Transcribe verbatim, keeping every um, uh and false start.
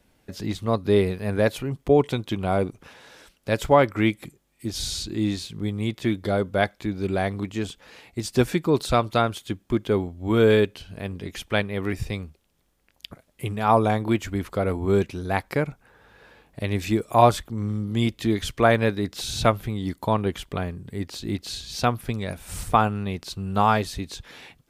is not there, and that's important to know. That's why Greek is is we need to go back to the languages. It's difficult sometimes to put a word and explain everything. In our language, we've got a word lekker, and if you ask me to explain it, it's something you can't explain. It's it's something uh, fun. It's nice. It's